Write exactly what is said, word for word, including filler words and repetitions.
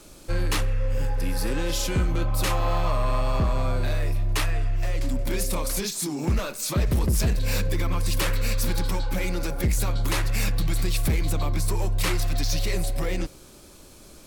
Die Seele schön betäubt. Ey, ey, ey, du bist toxisch zu hundertzwei Prozent. Digga, mach dich weg, spitte Propane und der Wichser brennt. Du bist nicht famous, aber bist du okay, spitte dich ins Brain.